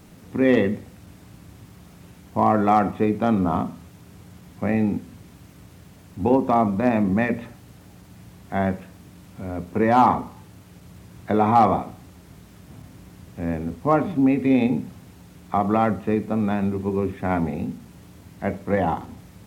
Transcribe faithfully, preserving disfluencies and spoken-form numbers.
prayed for Lord Chaitanya when both of them met at uh, Prayag, Allahabad. And first meeting of Lord Chaitanya and Rupa Goswami at Prayag.